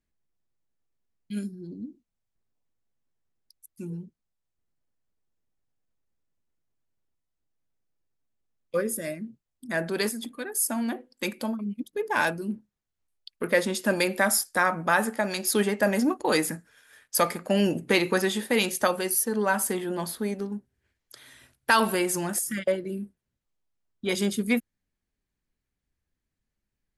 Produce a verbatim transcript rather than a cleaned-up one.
Uhum. Sim. Pois é. É a dureza de coração, né? Tem que tomar muito cuidado, porque a gente também tá, tá basicamente sujeito à mesma coisa, só que com peri- coisas diferentes. Talvez o celular seja o nosso ídolo, talvez uma série, e a gente vive.